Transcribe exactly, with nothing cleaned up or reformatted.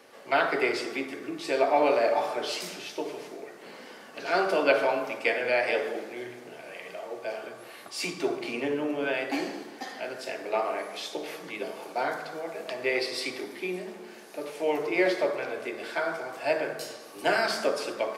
maken deze witte bloedcellen allerlei agressieve stoffen voor. Een aantal daarvan, die kennen wij heel goed nu, nou, een hele hoop eigenlijk. Cytokine noemen wij die. Nou, dat zijn belangrijke stoffen die dan gemaakt worden. En deze cytokine, dat voor het eerst dat men het in de gaten had hebben, naast dat ze bacteriën